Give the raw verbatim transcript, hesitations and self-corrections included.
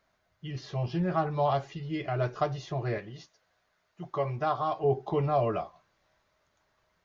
Ils sont généralement affiliés à la tradition réaliste, tout comme Dara o Conaola.